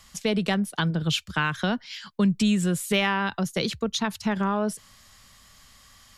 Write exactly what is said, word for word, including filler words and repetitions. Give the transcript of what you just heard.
Das wäre die ganz andere Sprache. Und dieses sehr aus der Ich-Botschaft heraus,